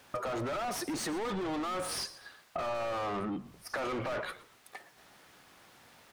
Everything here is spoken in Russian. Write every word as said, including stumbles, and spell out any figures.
каждый раз. И сегодня у нас, скажем так,